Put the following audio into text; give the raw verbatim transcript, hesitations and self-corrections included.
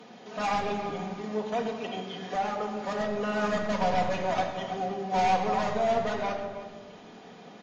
فعليهم بمصدقه إلا من تولى وكفر فيعذبه الله العذاب الأكبر